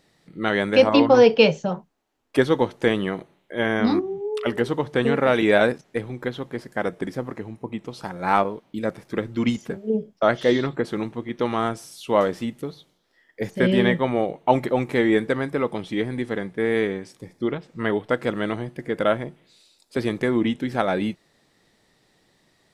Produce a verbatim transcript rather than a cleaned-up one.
Me habían ¿Qué dejado tipo unos de queso? queso costeño. Em, el queso Mm, costeño en sí, realidad es, es un queso que se caracteriza porque es un poquito salado y la textura es durita. sí, Sabes que hay unos que son un poquito más suavecitos. Este tiene sí. como, aunque, aunque evidentemente lo consigues en diferentes texturas, me gusta que al menos este que traje se siente durito y saladito.